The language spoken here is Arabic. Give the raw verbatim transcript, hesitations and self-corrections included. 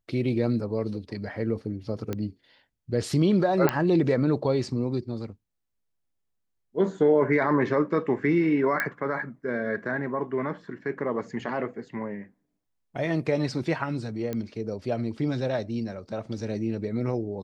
كيري جامده برضو، بتبقى حلوه في الفتره دي. بس مين بقى المحل اللي بيعمله كويس من وجهة نظرك؟ بص، هو في عم شلتت، وفي واحد فتح آه، تاني برضو نفس الفكرة، بس مش عارف اسمه ايه. ايا كان اسمه، في حمزه بيعمل كده، وفي عم في مزارع دينا، لو تعرف مزارع دينا بيعملوا